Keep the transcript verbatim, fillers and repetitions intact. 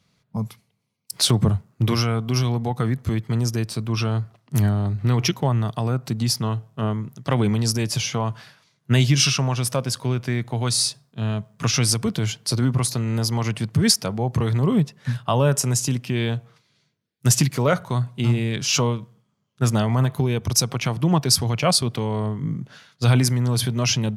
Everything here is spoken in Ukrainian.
От. Супер. Дуже, дуже глибока відповідь. Мені здається, дуже е, неочікувана, але ти дійсно е, правий. Мені здається, що найгірше, що може статись, коли ти когось е, про щось запитуєш, це тобі просто не зможуть відповісти або проігнорують. Але це настільки, настільки легко. І mm. що, не знаю, у мене, коли я про це почав думати свого часу, то взагалі змінилось відношення